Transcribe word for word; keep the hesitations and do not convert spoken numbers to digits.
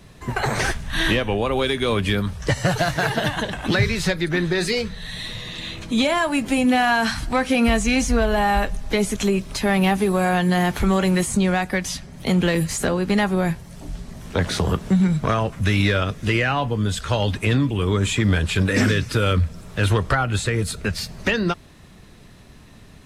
Yeah, but what a way to go, Jim. Ladies, have you been busy? Yeah, we've been uh, working as usual, uh, basically touring everywhere and uh, promoting this new record in blue. So we've been everywhere. Excellent. Mm-hmm. Well, the uh, the album is called In Blue, as she mentioned, and it, uh, as we're proud to say, it's it's been.